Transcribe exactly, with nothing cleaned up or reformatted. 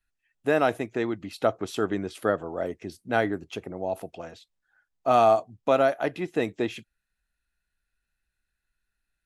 then I think they would be stuck with serving this forever, right? Because now you're the chicken and waffle place. Uh, but I, I do think they should